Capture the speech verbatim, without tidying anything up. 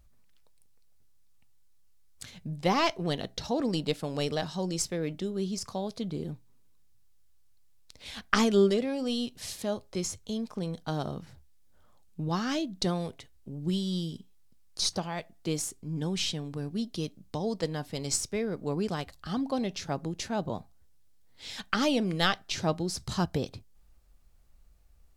That went a totally different way. Let Holy Spirit do what he's called to do. I literally felt this inkling of, why don't we start this notion where we get bold enough in the spirit where we like, I'm going to trouble trouble. I am not trouble's puppet.